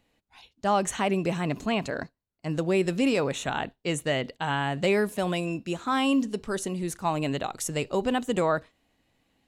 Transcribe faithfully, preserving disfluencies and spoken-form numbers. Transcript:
dogs hiding behind a planter. And the way the video is shot is that uh, they are filming behind the person who's calling in the dog. So they open up the door.